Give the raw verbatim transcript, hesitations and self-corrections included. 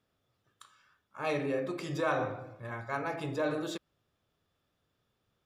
air, yaitu ginjal. Ya, karena ginjal itu